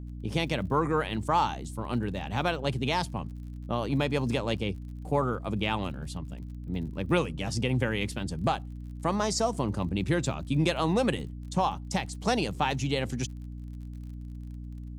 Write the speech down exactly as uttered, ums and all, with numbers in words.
You can't get a burger and fries for under that. How about it like at the gas pump? Well, you might be able to get like a quarter of a gallon or something. I mean, like really, gas is getting very expensive. But from my cell phone company, Pure Talk, you can get unlimited talk, text, plenty of five G data for just